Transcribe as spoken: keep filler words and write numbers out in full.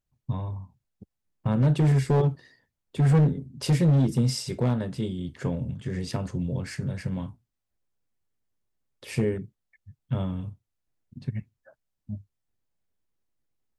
哦，啊，那就是说，就是说你其实你已经习惯了这一种就是相处模式了，是吗？是，嗯，就是。